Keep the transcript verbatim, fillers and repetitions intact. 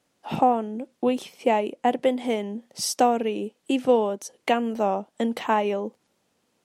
Hon, weithiau erbyn hyn, stori i fod ganddo yn cael.